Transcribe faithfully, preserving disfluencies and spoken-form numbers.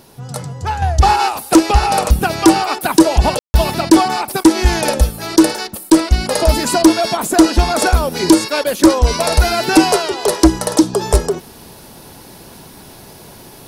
Bota, bota, bota, forró, bota, bota, menino. Composição do meu parceiro Jonas Alves. Kleber Show, bora, Benedão.